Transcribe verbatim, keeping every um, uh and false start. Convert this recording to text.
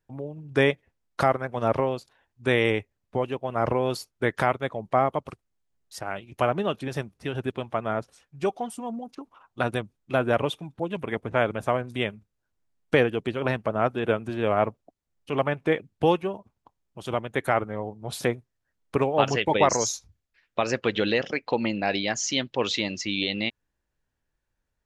común de carne con arroz, de pollo con arroz, de carne con papa, porque, o sea, y para mí no tiene sentido ese tipo de empanadas. Yo consumo mucho las de, las de arroz con pollo porque, pues, a ver, me saben bien, pero yo pienso que las empanadas deberían de llevar solamente pollo o solamente carne, o no sé, pero o muy Parce, poco arroz. pues, parce, pues yo le recomendaría cien por ciento si viene